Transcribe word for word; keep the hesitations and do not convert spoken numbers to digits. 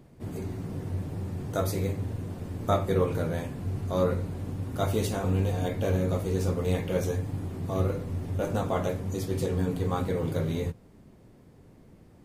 तब से बाप के रोल कर रहे हैं और काफ़ी अच्छा उन्होंने एक्टर है, काफ़ी अच्छा बढ़िया एक्ट्रेस है और रत्ना पाठक इस पिक्चर में उनकी माँ के रोल कर रही है।